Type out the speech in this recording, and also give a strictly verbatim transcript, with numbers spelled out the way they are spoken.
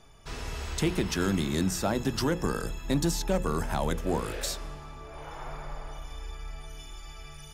Take a journey inside the dripper and discover how it works.